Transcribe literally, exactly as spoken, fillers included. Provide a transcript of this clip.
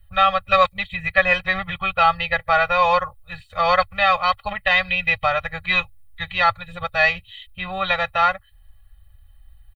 अपना मतलब अपनी फिजिकल हेल्थ पे भी बिल्कुल काम नहीं कर पा रहा था, और इस और अपने आप आप को भी टाइम नहीं दे पा रहा था, क्योंकि क्योंकि आपने जैसे बताया ही कि वो लगातार